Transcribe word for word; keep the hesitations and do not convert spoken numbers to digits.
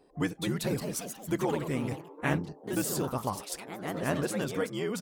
with two tails, the cooling thing, and the silver flask. And listeners, great news,